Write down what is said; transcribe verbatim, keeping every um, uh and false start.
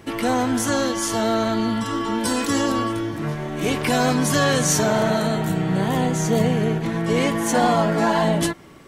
Here comes the sun, doo-doo-doo. Here comes the sun, I say it's alright.